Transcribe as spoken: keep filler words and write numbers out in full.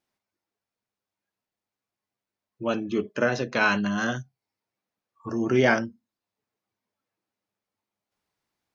วันหยุดราชการนะ รู้รึยัง